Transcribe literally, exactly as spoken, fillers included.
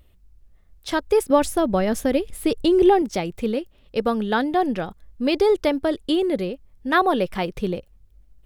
ଛତିଶ ବର୍ଷ ବୟସରେ ସେ ଇଂଲଣ୍ଡ ଯାଇଥିଲେ ଏବଂ ଲଣ୍ଡନର ମିଡିଲ୍ ଟେମ୍ପଲ୍ ଇନ୍‌ରେ ନାମ ଲେଖାଇଥିଲେ ।